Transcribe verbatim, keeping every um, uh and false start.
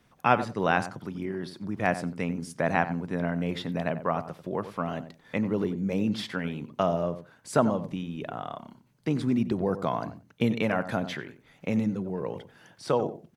Obviously, the last couple of years, we've had some things that happened within our nation that have brought the forefront and really mainstream of some of the um, things we need to work on in, in our country and in the world. So